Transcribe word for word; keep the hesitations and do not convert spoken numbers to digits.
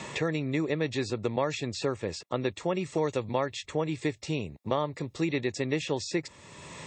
turning new images of the Martian surface. On the twenty-fourth of March twenty fifteen, M O M completed its initial six